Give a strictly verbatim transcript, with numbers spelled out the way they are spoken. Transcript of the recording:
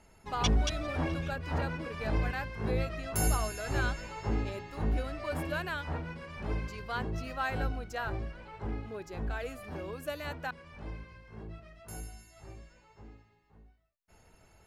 बापूय म्हूण तुका तुज्या भुरगेपणांत वेळ दिवंक पावलो ना हें तूं घेवन बसलो ना म्हूण जिवांत जीव आयलो म्हज्या. म्हजें काळीज ल्हव जालें आतां.